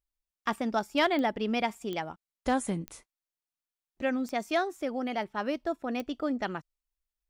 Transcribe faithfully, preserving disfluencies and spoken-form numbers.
Acentuación en la primera sílaba. Doesn't. Pronunciación según el alfabeto fonético internacional.